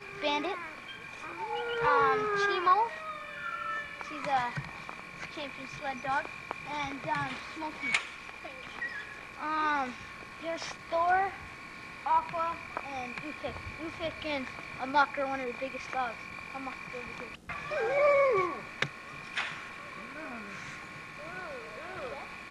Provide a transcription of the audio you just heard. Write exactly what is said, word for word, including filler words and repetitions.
Bandit. Um, Chimo. She's a champion sled dog. And um, Smokey. Um, there's Thor, Aqua, and Ufik. Ufik and Amok are one of the biggest dogs. Amok over here.